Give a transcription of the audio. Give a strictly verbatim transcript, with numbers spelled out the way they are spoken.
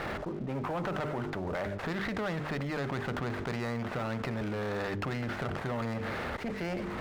di incontro tra culture. Sei riuscito a inserire questa tua esperienza anche nelle tue illustrazioni? Sì, sì,